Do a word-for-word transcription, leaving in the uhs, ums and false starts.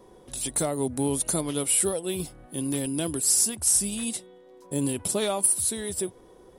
The Chicago Bulls coming up shortly in their number six seed in the playoff series that